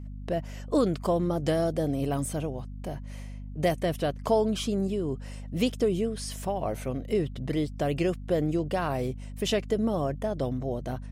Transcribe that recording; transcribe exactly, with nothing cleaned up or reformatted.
undkomma döden i Lanzarote. Detta efter att Kong Xinyu, Victor Yus far från utbrytargruppen Yugai, försökte mörda de båda